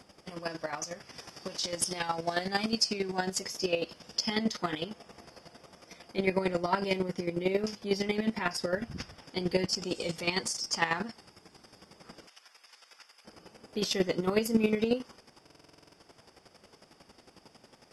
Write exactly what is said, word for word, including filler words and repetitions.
in a web browser, which is now one ninety-two dot one sixty-eight dot ten twenty, and you're going to log in with your new username and password and go to the Advanced tab. Be sure that Noise Immunity